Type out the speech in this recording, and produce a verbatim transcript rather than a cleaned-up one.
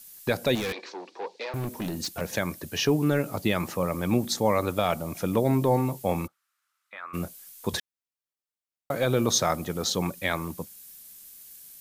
Detta ger en kvot på en polis per femtio personer att jämföra med motsvarande värden för London om en på tre eller Los Angeles om en på